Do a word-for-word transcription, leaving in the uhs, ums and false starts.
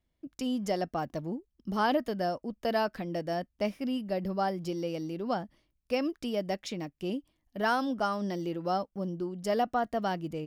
ರಾಪ್ತಿ ಜಲಪಾತವು ಭಾರತದ ಉತ್ತರಾಖಂಡದ ತೆಹ್ರಿ ಗಢವಾಲ್ ಜಿಲ್ಲೆಯಲ್ಲಿರುವ ಕೆಂಪ್ಟಿಯ ದಕ್ಷಿಣಕ್ಕೆ ರಾಮ್ ಗಾಂವ್ ನಲ್ಲಿರುವ ಒಂದು ಜಲಪಾತವಾಗಿದೆ.